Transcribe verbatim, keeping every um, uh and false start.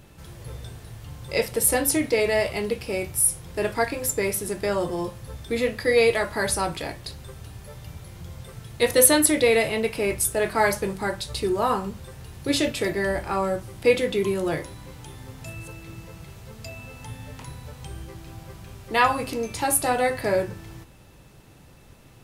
If the sensor data indicates that a parking space is available, we should create our parse object. If the sensor data indicates that a car has been parked too long, we should trigger our PagerDuty alert. Now we can test out our code